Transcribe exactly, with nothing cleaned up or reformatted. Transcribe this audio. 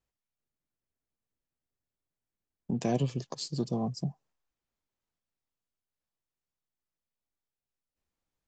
انت عارف قصته طبعا، صح؟